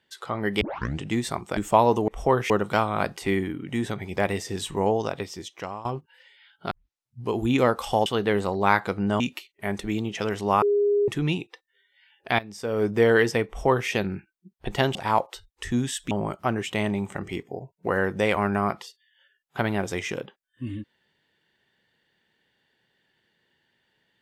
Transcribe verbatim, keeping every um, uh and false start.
congregation to do something, to follow the word of God, to do something. That is his role, that is his job. Uh, but we are called, there's a lack of knowing and to be in each other's lives to meet. And so there is a portion potential out to speak understanding from people where they are not coming out as they should. Mm-hmm.